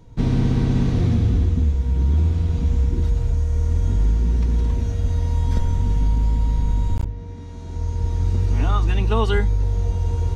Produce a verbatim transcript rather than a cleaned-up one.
Well, it's getting closer.